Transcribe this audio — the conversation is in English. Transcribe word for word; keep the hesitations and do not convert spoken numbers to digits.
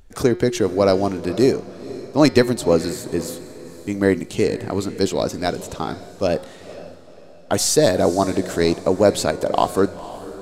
clear picture of what I wanted to do. The only difference was is, is being married and a kid. I wasn't visualizing that at the time, but I said I wanted to create a website that offered